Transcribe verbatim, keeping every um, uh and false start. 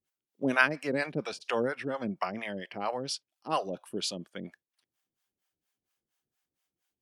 When I get into the storage room in Binary Towers, I'll look for something.